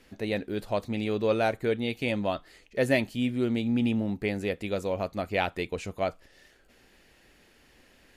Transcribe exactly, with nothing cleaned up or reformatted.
ilyen öt-hat millió dollár környékén van, és ezen kívül még minimum pénzért igazolhatnak játékosokat.